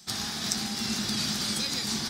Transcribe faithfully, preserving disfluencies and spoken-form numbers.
Це є.